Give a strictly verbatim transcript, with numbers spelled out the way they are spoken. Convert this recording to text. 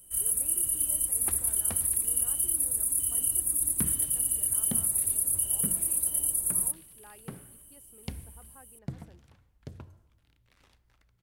Operation mount lion इत्यस्मिन् सहभागिनः सन्ति।